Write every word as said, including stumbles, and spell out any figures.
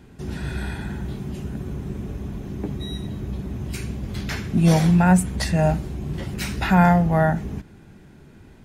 You must power